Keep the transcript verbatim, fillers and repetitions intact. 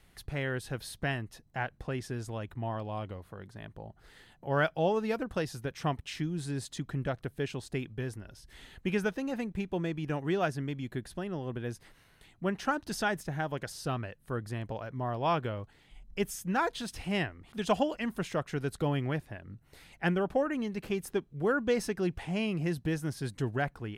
taxpayers have spent at places like Mar-a-Lago, for example, or at all of the other places that Trump chooses to conduct official state business. Because the thing I think people maybe don't realize, and maybe you could explain a little bit, is when Trump decides to have like a summit, for example, at Mar-a-Lago, it's not just him. There's a whole infrastructure that's going with him. And the reporting indicates that we're basically paying his businesses directly.